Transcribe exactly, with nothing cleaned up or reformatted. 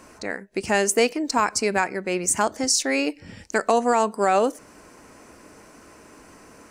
because they can talk to you about your baby's health history, their overall growth,